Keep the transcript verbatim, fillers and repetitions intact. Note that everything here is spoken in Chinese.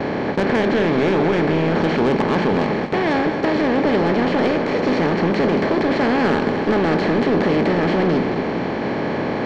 那看来这里也有卫兵和守卫把守吧？当然，但是如果有玩家说，哎，自己想要从这里偷渡上岸，那么城主可以对他说你。